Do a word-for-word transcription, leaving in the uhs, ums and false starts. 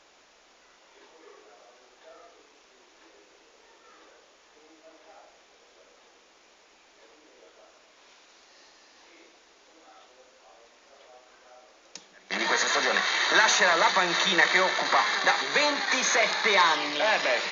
Di questa stagione lascerà la panchina che occupa da ventisette anni. Eh beh.